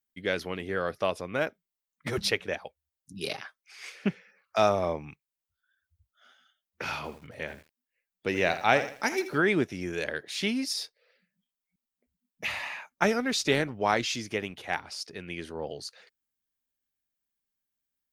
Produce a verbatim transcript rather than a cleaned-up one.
you guys want to hear our thoughts on that, go check it out. Yeah. um. Oh man, but yeah, I I agree with you there. She's. I understand why she's getting cast in these roles.